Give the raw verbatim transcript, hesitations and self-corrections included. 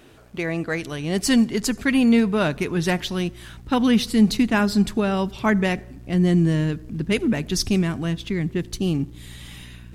Daring Greatly. And it's in, it's a pretty new book. It was actually published in two thousand twelve, hardback, and then the, the paperback just came out last year in fifteen.